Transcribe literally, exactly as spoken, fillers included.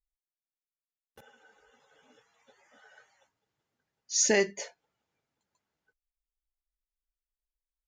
sept